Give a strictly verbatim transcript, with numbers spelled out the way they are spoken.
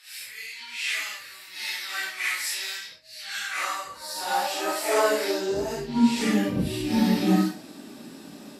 Such a